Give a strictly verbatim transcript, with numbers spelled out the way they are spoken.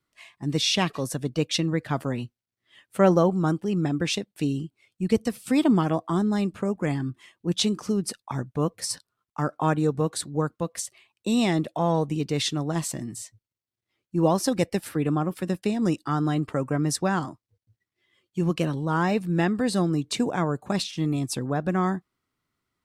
and the shackles of addiction recovery. For a low monthly membership fee, you get the Freedom Model online program, which includes our books, our audiobooks, workbooks, and all the additional lessons. You also get the Freedom Model for the Family online program as well. You will get a live members-only two-hour question and answer webinar,